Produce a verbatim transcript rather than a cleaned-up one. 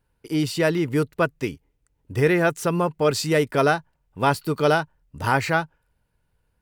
एसियाली व्युत्पत्ति धेरै हदसम्म पर्सियाई कला, वास्तुकला, भाषा